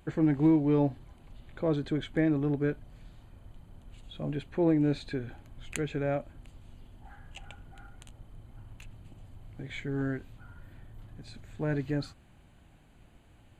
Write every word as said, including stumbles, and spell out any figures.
from the glue will cause it to expand a little bit, so I'm just pulling this to stretch it out, make sure it's flat against